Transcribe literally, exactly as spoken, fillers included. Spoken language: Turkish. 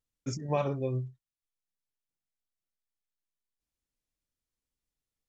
Sesim vardı da.